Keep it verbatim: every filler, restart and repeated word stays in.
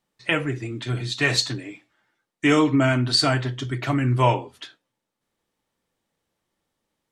everything to his destiny, the old man decided to become involved.